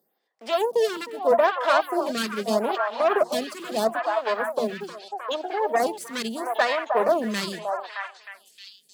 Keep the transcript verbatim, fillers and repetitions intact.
జయంతియాలకు కూడా ఖాసీల మాదిరిగానే మూడు అంచెల రాజకీయ వ్యవస్థ ఉంది. ఇందులో రైట్స్ మరియు సైన్ కూడా ఉన్నాయి.